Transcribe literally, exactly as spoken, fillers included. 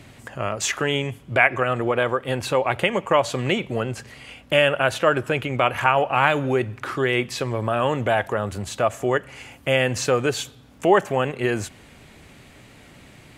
uh, screen background or whatever. And so I came across some neat ones, and I started thinking about how I would create some of my own backgrounds and stuff for it. And so this fourth one is